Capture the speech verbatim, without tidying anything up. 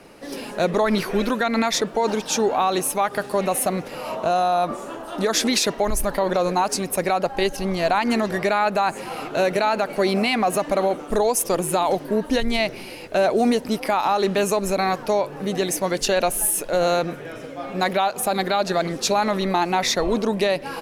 brojnih udruga na našem području, ali svakako da sam još više ponosna kao gradonačelnica grada Petrinje, ranjenog grada, grada koji nema zapravo prostor za okupljanje umjetnika, ali bez obzira na to vidjeli smo večeras sa nagrađivanim članovima naše udruge.